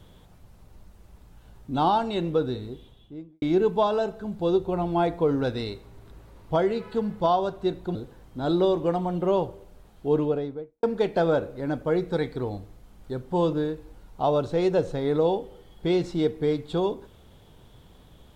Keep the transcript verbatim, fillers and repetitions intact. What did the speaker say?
நான் என்பது இங்கு இருபாலர்க்கும் பொது குணமாய்க் கொள்வதே. பழிக்கும் பாவத்திற்கும் நல்லோர் குணமன்றோ? ஒருவரை வெட்கம் கெட்டவர் என பழித்துரைக்கிறோம். எப்போது? அவர் செய்த செயலோ பேசிய பேச்சோ